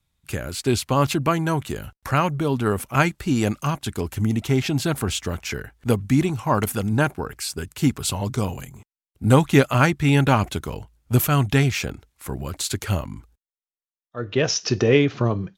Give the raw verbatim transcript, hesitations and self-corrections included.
Cast is sponsored by Nokia, proud builder of I P and optical communications infrastructure, the beating heart of the networks that keep us all going. Nokia I P and Optical, the foundation for what's to come. Our guest today from